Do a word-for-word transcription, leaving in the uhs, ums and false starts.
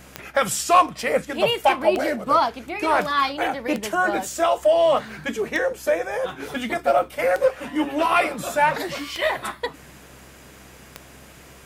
have some chance to get the fuck away with it. He needs to read your book. If you're going to lie, you need to read this book. It turned itself on. Did you hear him say that? Did you get that on camera? You lying sack of shit.